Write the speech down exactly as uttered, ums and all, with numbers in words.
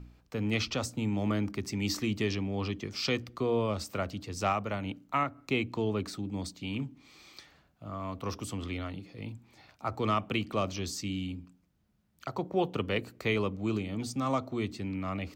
ten nešťastný moment, keď si myslíte, že môžete všetko a stratíte zábrany akejkoľvek súdnosti. Uh, trošku som zlý na nich, hej. Ako napríklad, že si ako quarterback Caleb Williams nalakujete na nechty